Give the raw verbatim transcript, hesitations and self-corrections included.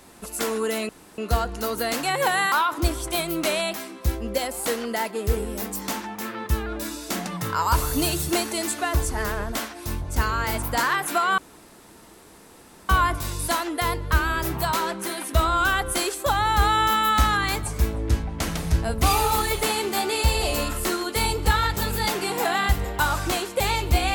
zu den Gottlosen gehört, auch nicht den Weg des Sünder geht. Auch nicht mit den Spöttern teilt das Wort, sondern an Gottes Wort sich freut. Wohl dem, der nicht zu den Gottlosen gehört, auch nicht den Weg